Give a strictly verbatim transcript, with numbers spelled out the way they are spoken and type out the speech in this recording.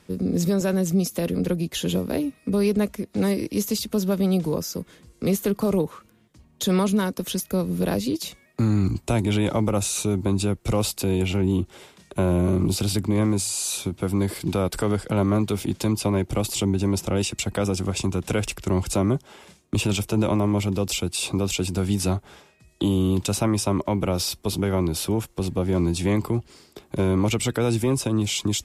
związane z misterium Drogi Krzyżowej? Bo jednak no, jesteście pozbawieni głosu. Jest tylko ruch. Czy można to wszystko wyrazić? Mm, tak, jeżeli obraz będzie prosty, jeżeli e, zrezygnujemy z pewnych dodatkowych elementów i tym, co najprostsze, będziemy starali się przekazać właśnie tę treść, którą chcemy, myślę, że wtedy ona może dotrzeć, dotrzeć do widza. I czasami sam obraz pozbawiony słów, pozbawiony dźwięku, y, może przekazać więcej niż, niż